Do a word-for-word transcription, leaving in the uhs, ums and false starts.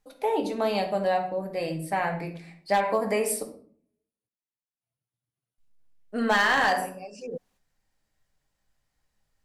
Tem de manhã quando eu acordei, sabe? Já acordei, su- mas